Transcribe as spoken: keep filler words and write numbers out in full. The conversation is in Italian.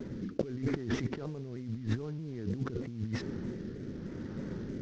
quelli che si chiamano i bisogni educativi